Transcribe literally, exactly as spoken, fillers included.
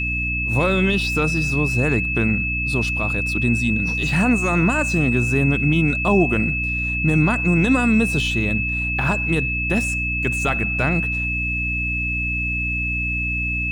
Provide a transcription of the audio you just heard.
Woll mich, dass ich so selig bin, so sprach er zu den Sienen. Ich han San Martin gesehen mit minen Augen. Mir mag nun nimmer Misse schehen. Er hat mir des gesagt Dank,